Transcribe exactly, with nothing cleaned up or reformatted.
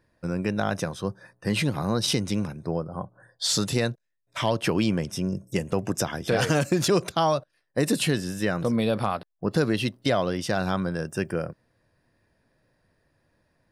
可能跟大家讲说，腾讯好像现金蛮多的哈，十天掏九亿美金，眼都不眨一下就掏了。哎，这确实是这样子，都没在怕的。我特别去调了一下他们的这个